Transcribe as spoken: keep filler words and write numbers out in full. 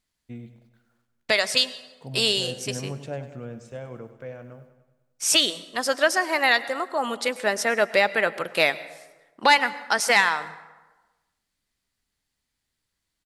Y Pero sí, como que y sí, tiene sí. mucha influencia europea, ¿no? Sí, nosotros en general tenemos como mucha influencia europea, pero porque, bueno, o sea,